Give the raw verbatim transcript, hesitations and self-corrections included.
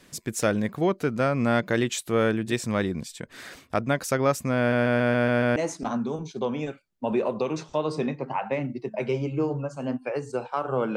специальные квоты, да, на количество людей с инвалидностью. Однако, согласно... ناس ما عندهمش ضمير ما بيقدروش خالص ان انت تعبان بتبقى جاي لهم مثلا في عز الحر ولا